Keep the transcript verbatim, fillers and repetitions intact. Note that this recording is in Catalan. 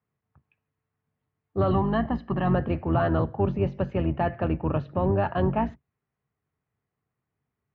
L'alumnat es podrà matricular en el curs i especialitat que li corresponga en cas